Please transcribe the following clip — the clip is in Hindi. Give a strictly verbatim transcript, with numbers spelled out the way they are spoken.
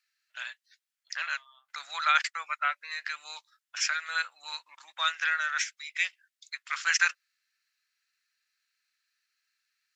है ना। तो वो लास्ट में बताते हैं कि वो असल में वो रूपांतरण रस पी के एक प्रोफेसर